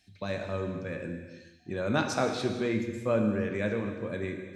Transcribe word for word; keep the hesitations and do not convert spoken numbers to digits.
play at home a bit and, you know, and that's how it should be for fun really. I don't wanna put any